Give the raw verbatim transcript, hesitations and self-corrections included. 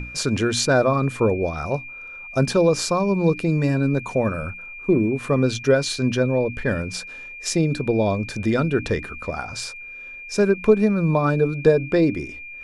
Passengers sat on for a while, until a solemn-looking man in the corner, who, from his dress and general appearance, seemed to belong to the undertaker class, said it put him in mind of a dead baby,